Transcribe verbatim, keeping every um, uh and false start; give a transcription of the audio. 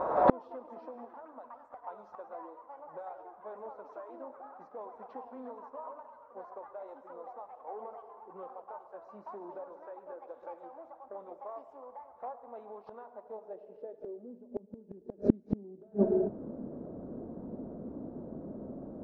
То, с чем пришел Мухаммад, они сказали, да, вернулся в Саиду и сказал, ты что, принял ислам? Он сказал, да, я принял ислам. Умар ибн Хаттаб со всей силы ударил Саида до крови. Он упал. Фатима, его жена, хотела защищать своего мужа, он тут же со всей силы ударил.